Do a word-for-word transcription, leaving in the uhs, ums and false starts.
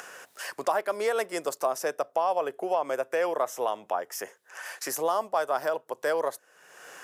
Mutta aika mielenkiintoista on se, että Paavali kuvaa meitä teuraslampaiksi. Siis lampaita on helppo teurastaa.